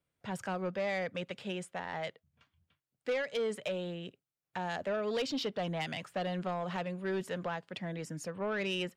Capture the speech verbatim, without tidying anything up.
Pascal Robert made the case that there is a uh, there are relationship dynamics that involve having roots in Black fraternities and sororities